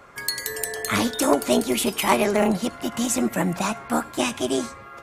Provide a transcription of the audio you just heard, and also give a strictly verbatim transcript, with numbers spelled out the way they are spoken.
I don't think you should try to learn hypnotism from that book, Yakety.